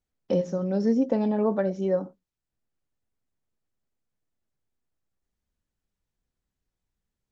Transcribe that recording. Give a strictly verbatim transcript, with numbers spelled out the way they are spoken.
Eso, no sé si tengan algo parecido.